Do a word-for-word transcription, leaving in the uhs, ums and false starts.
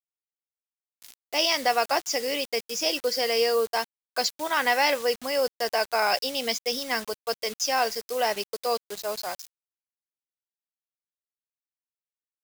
Täiendava katsega üritati selgusele jõuda, kas punane värv võib mõjutada ka inimeste hinnangut potentsiaalse tuleviku tootluse osas.